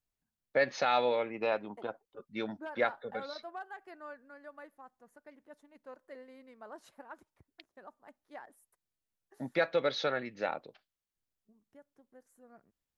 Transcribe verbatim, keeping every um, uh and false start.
Pensavo all'idea di un Eh, piatto, di un Guarda, piatto è per... una domanda che non, non gli ho mai fatto. So che gli piacciono i tortellini, ma la ceramica non gliel'ho mai chiesto. un piatto personalizzato. Un piatto personale.